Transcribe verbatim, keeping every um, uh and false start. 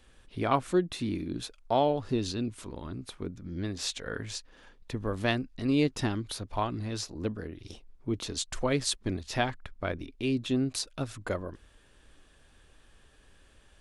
He offered to use all his influence with the ministers to prevent any attempts upon his liberty, which has twice been attacked by the agents of government.